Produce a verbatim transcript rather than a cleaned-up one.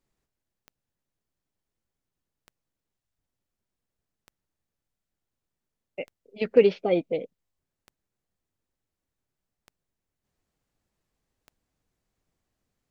え、ゆっくりしたいって。